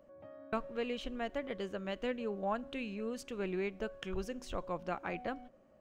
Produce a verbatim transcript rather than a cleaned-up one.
Stock valuation method, it is the method you want to use to evaluate the closing stock of the item.